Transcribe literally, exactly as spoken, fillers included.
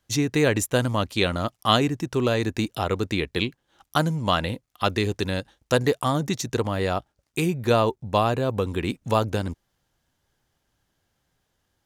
വിജയത്തെ അടിസ്ഥാനമാക്കിയാണ് ആയിരത്തി തൊള്ളായിരത്തി അറുപത്തിയെട്ടിൽ അനന്ത് മാനെ അദ്ദേഹത്തിന് തന്റെ ആദ്യ ചിത്രമായ ഏക് ഗാവ് ബാരാ ഭംഗഡി വാഗ്ദാനം